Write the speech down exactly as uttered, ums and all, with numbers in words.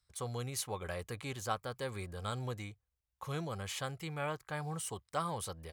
रातचो मनीस वगडायतकीर जाता त्या वेदनांमदीं खंय मनशांती मेळत काय म्हूण सोदतां हांव सध्या.